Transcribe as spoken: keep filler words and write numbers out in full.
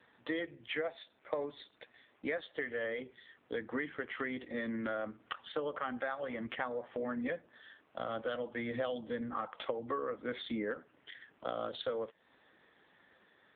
did just post yesterday the grief retreat in um, Silicon Valley in California. Uh, that'll be held in October of this year. Uh, so if